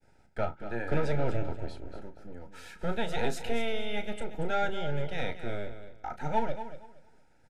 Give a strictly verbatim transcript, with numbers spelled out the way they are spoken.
네. 그런 생각을 좀 갖고 있습니다. 그렇군요. 그런데 이제 에스케이에게 좀 고난이 있는 게 그 아, 다가올